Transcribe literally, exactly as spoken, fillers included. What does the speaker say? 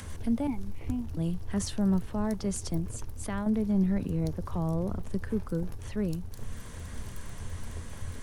And then, faintly, as from a far distance, sounded in her ear the call of the cuckoo three.